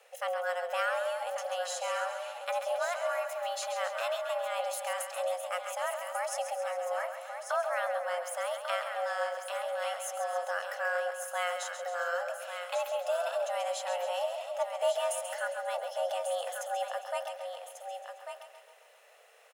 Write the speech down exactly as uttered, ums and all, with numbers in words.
We found a lot of value in today's show, and if you want more information about anything that I discussed in this episode, of course you can learn more over on the website at loveandlightschool dot com slash blog. And if you did enjoy the show today, the biggest compliment you can give me is to leave a quick